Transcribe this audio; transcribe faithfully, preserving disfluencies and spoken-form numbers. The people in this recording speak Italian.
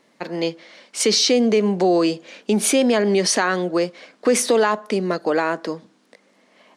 se scende in voi, insieme al mio sangue, questo latte immacolato?